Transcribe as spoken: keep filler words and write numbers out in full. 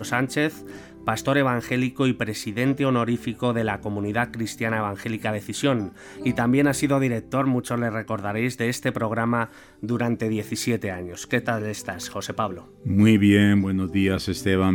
Sánchez, pastor evangélico y presidente honorífico de la Comunidad Cristiana Evangélica Decisión, y también ha sido director, muchos le recordaréis, de este programa durante diecisiete años. ¿Qué tal estás, José Pablo? Muy bien, buenos días, Esteban.